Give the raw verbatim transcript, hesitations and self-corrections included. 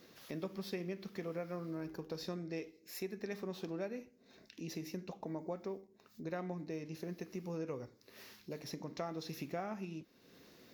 en dos procedimientos que lograron una incautación de siete teléfonos celulares y seiscientos coma cuatro gramos de diferentes tipos de drogas, las que se encontraban dosificadas y